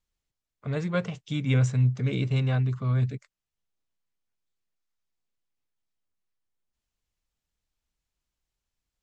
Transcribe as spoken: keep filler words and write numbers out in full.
انا عايزك بقى تحكي لي مثلا بتعملي ايه تاني عندك في هواياتك.